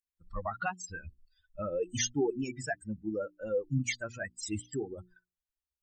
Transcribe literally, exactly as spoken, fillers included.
провокация, и что не обязательно было уничтожать села